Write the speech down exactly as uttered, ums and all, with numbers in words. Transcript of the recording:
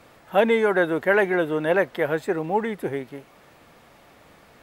ಹನಿಯೊಡೆದು ಕೆಳಗಿಳಿದು ನೆಲಕ್ಕೆ ಹಸಿರು ಮೂಡಿತು ಹೇಗೆ?